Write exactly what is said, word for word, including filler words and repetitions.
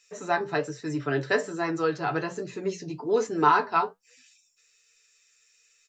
zu sagen, falls es für Sie von Interesse sein sollte. Aber das sind für mich so die großen Marker.